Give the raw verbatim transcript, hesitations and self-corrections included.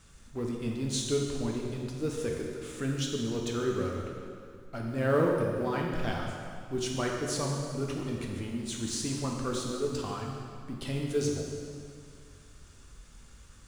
Where the Indians stood pointing into the thicket that fringed the military road, a narrow and blind path, which might with some little inconvenience receive one person at a time, became visible.